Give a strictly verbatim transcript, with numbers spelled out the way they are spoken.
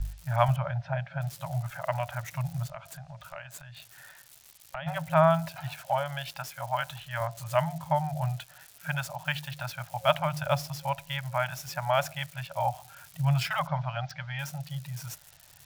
Wir haben so ein Zeitfenster ungefähr anderthalb Stunden bis achtzehn Uhr dreißig eingeplant. Ich freue mich, dass wir heute hier zusammenkommen und finde es auch richtig, dass wir Frau Berthold zuerst das Wort geben, weil es ist ja maßgeblich auch die Bundesschülerkonferenz gewesen, die dieses